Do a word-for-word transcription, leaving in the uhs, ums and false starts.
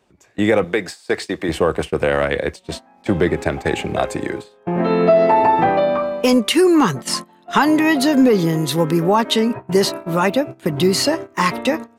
You got a big sixty-piece orchestra there. I, it's just too big a temptation not to use. In two months, hundreds of millions will be watching this writer, producer, actor,